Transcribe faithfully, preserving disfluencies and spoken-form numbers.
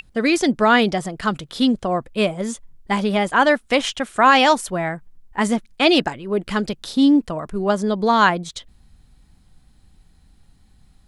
The reason Brian doesn't come to Kingthorpe is that he has other fish to fry elsewhere, as if anybody would come to Kingthorpe who wasn't obliged.